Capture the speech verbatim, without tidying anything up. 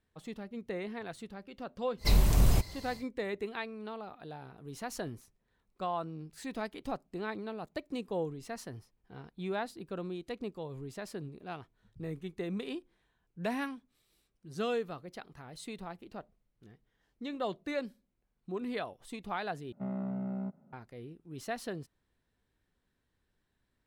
Suy thoái kinh tế hay là suy thoái kỹ thuật thôi. Suy thoái kinh tế tiếng Anh nó là, là recession. Còn suy thoái kỹ thuật tiếng Anh nó là technical recession. À, u ét economy technical recession nghĩa là nền kinh tế Mỹ đang rơi vào cái trạng thái suy thoái kỹ thuật. Đấy. Nhưng đầu tiên muốn hiểu suy thoái là gì? À, cái recession